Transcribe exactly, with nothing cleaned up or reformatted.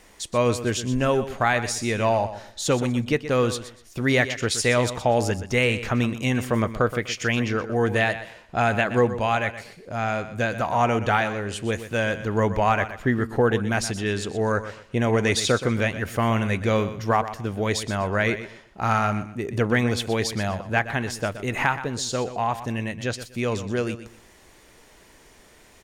Suppose there's no privacy at all. So when you get those three extra sales calls a day coming in from a perfect stranger, or that uh, that robotic, uh, the the auto dialers with the the robotic pre-recorded messages, or you know where they circumvent your phone and they go drop to the voicemail, right? Um, the, the ringless voicemail, that kind of stuff. It happens so often, and it just feels really